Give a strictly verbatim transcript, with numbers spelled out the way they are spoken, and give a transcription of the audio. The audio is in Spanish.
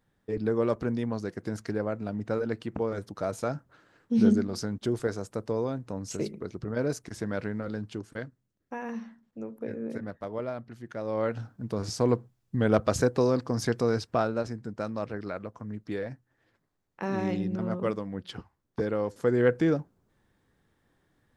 Y luego lo aprendimos de que tienes que llevar la mitad del equipo de tu casa, desde los enchufes hasta todo. Entonces, Sí. pues lo primero es que se me arruinó el enchufe, Ah, no puede eh, se ser. me apagó el amplificador, entonces solo me la pasé todo el concierto de espaldas intentando arreglarlo con mi pie Ay, y no me no. acuerdo mucho, pero fue divertido.